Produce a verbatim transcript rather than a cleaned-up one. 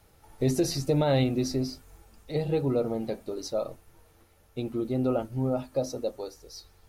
Este sistema de índices es regularmente actualizado, incluyendo las nuevas casas de apuestas.